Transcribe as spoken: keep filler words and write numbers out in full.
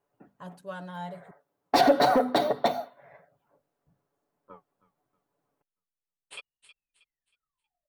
atuar na área que...